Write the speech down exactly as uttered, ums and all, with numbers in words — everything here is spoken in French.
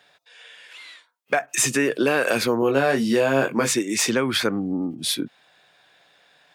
Bah, c'était là, à ce moment-là, il y a moi, c'est c'est là où ça me se